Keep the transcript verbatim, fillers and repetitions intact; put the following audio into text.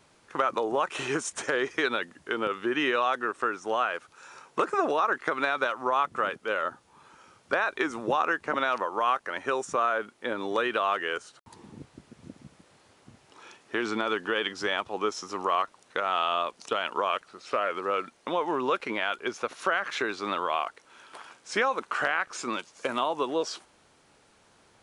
About the luckiest day in a in a videographer's life. Look at the water coming out of that rock right there. That is water coming out of a rock on a hillside in late August. Here's another great example. This is a rock, uh, giant rock to the side of the road. And what we're looking at is the fractures in the rock. See all the cracks and the and all the little